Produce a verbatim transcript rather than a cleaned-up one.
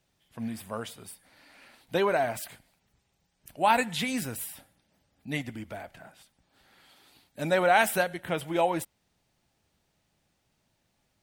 from these verses. They would ask, why did Jesus need to be baptized? And they would ask that because we always